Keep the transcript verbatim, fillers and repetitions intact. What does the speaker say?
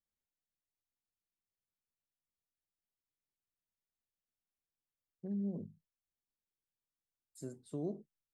嗯，紫竹。